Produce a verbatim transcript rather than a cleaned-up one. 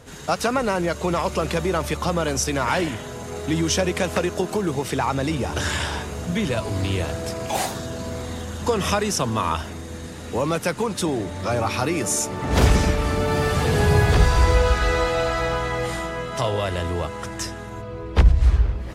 أتمنى أن يكون عطلا كبيرا في قمر صناعي ليشارك الفريق كله في العملية. بلا أمنيات. كن حريصا معه. ومتى كنت غير حريص؟ طوال الوقت.